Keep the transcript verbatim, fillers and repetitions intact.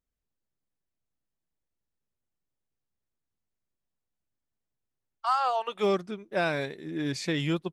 Aa, onu gördüm yani, e, şey, YouTube